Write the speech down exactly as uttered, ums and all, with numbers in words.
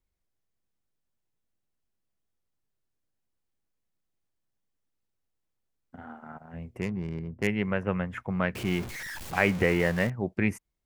Ah, entendi. Entendi mais ou menos como é que a ideia, né? O princípio.